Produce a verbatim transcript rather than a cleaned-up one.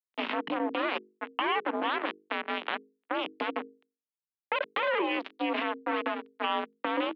You have